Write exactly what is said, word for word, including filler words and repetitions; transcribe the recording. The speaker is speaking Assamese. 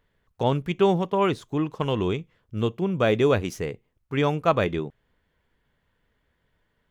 কণপিতৌহঁতৰ স্কুলখনলৈ নতুন বাইদেউ আহিছে প্ৰিয়ংকা বাইদেউ